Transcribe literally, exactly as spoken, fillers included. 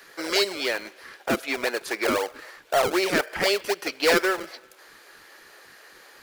Minion a few minutes ago. Uh, we have painted together